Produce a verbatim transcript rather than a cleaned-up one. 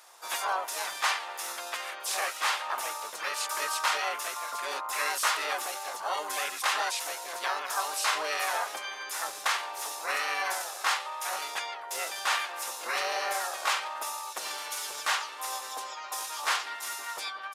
Oh, yeah. Check it. I make the rich bitch big, make a good girl stare, make the old ladies blush, make the young hoes swear. For real. Yeah, for real.